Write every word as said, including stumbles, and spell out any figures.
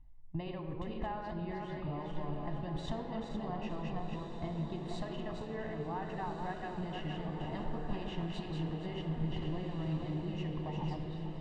made over two thousand years ago, has been so influential and gives such a clear and logical recognition of the implications of the division into layering and leisure classes.